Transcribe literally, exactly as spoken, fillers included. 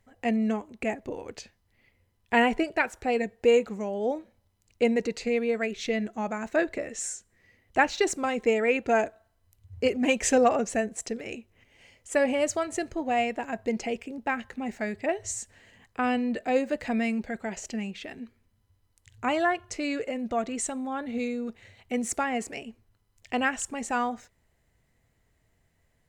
and not get bored. And I think that's played a big role in the deterioration of our focus. That's just my theory, but it makes a lot of sense to me. So here's one simple way that I've been taking back my focus and overcoming procrastination. I like to embody someone who inspires me and ask myself,